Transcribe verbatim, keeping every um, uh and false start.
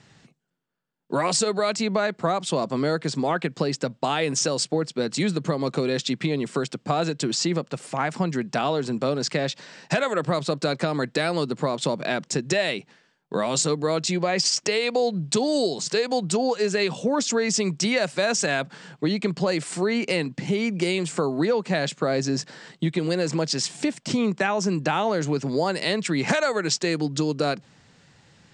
We're also brought to you by PropSwap, America's marketplace to buy and sell sports bets. Use the promo code S G P on your first deposit to receive up to five hundred dollars in bonus cash. Head over to prop swap dot com or download the PropSwap app today. We're also brought to you by Stable Duel. Stable Duel is a horse racing D F S app where you can play free and paid games for real cash prizes. You can win as much as fifteen thousand dollars with one entry. Head over to stable duel dot com.